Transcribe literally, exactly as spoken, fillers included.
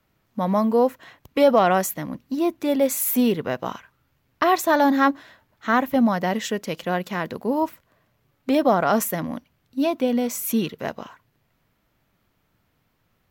مامان گفت ببار آسمون، یه دل سیر ببار. ارسلان هم حرف مادرش رو تکرار کرد و گفت ببار آسمون، یه دل سیر ببار.